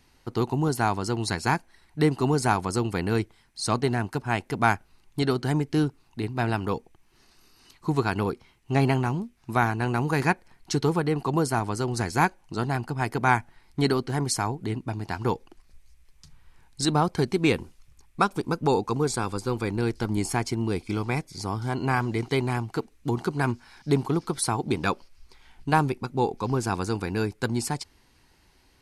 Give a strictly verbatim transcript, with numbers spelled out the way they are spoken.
Tối có mưa rào và dông rải rác, đêm có mưa rào và dông vài nơi, gió Tây Nam cấp hai, cấp ba, nhiệt độ từ hai mươi tư đến ba mươi lăm độ. Khu vực Hà Nội, ngày nắng nóng và nắng nóng gay gắt, chiều tối và đêm có mưa rào và dông rải rác, gió Nam cấp hai, cấp ba, nhiệt độ từ hai mươi sáu đến ba mươi tám độ. Dự báo thời tiết biển, Bắc Vịnh Bắc Bộ có mưa rào và dông vài nơi, tầm nhìn xa trên mười ki lô mét, gió Nam đến Tây Nam cấp bốn, cấp năm, đêm có lúc cấp sáu, biển động. Nam Vịnh Bắc Bộ có mưa rào và dông vài nơi, tầm nhìn xa